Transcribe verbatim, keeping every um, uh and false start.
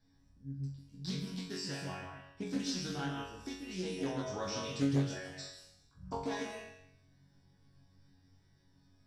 Mm-hmm. Give the set line. He finishes the night with fifty-eight yards rushing and two touchdowns. Okay.